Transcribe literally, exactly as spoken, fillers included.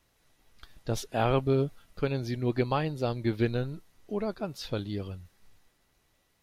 Das Erbe können sie nur gemeinsam gewinnen oder ganz verlieren.